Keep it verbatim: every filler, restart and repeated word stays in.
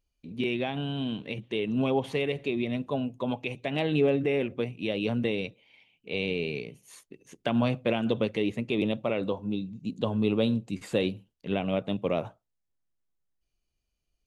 llegan este, nuevos seres que vienen con, como que están al nivel de él, pues, y ahí es donde eh, s- estamos esperando, pues, que dicen que viene para el dos mil, dos mil veintiséis la nueva temporada.